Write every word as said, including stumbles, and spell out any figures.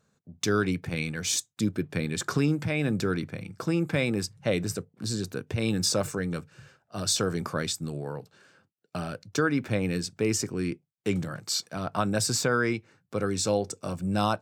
dirty pain or stupid pain. There's clean pain and dirty pain. Clean pain is, hey, this is, the, this is just the pain and suffering of uh, serving Christ in the world. Uh, dirty pain is basically ignorance, uh, unnecessary, but a result of not